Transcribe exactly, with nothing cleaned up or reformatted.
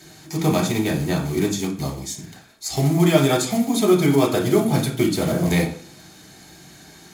부터 마시는 게 아니냐 뭐 이런 지적도 나오고 있습니다. 선물이 아니라 청구서를 들고 갔다 이런 관측도 있잖아요. 네.